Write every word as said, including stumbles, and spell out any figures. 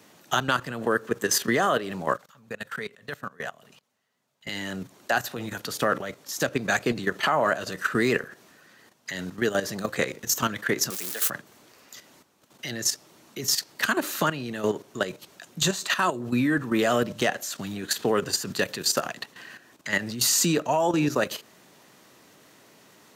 I'm not going to work with this reality anymore. I'm going to create a different reality. And that's when you have to start like stepping back into your power as a creator and realizing, okay, it's time to create something different. And it's it's kind of funny, you know, like just how weird reality gets when you explore the subjective side. And you see all these like